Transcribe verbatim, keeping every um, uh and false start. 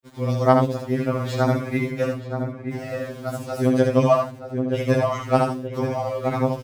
Colaboramos también con la Universidad de Crítica, la Fundación de Roma, la Fundación de Roma,